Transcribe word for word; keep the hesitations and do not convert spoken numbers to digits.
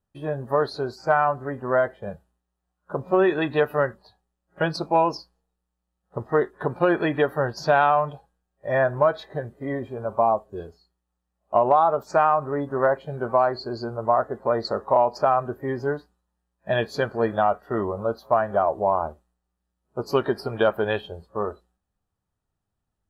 versus sound redirection. Completely different principles, com completely different sound, and much confusion about this. A lot of sound redirection devices in the marketplace are called sound diffusers, and it's simply not true, and let's find out why. Let's look at some definitions first.